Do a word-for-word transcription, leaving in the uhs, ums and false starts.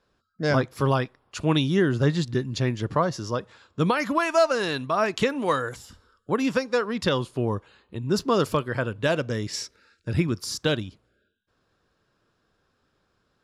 Yeah. Like for like twenty years, they just didn't change their prices. Like the microwave oven by Kenworth. What do you think that retails for? And this motherfucker had a database that he would study.